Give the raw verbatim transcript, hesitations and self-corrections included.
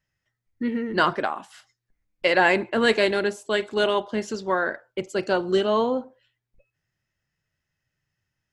mm-hmm. knock it off. And I like, I noticed like little places where it's like a little